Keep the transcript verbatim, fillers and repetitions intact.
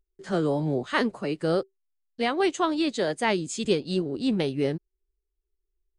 特罗姆和奎格两位创业者在以 七点一五亿美元